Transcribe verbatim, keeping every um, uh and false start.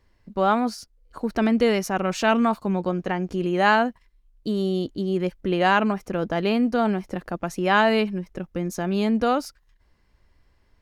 podamos justamente desarrollarnos como con tranquilidad y, y desplegar nuestro talento, nuestras capacidades, nuestros pensamientos